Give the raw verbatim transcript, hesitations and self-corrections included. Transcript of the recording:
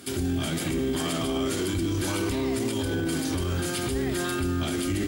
I keep my eyes wide open all the time. I keep